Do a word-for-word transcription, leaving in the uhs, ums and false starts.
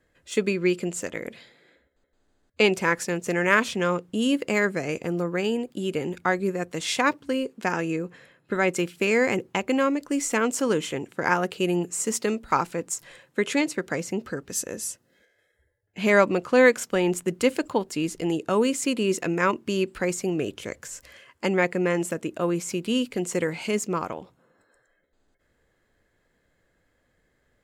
should be reconsidered. In Tax Notes International, Yves Hervé and Lorraine Eden argue that the Shapley value provides a fair and economically sound solution for allocating system profits for transfer pricing purposes. Harold McClure explains the difficulties in the O E C D's Amount B pricing matrix and recommends that the O E C D consider his model.